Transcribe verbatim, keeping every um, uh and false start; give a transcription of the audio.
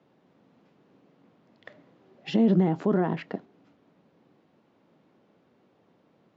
жирная фуражка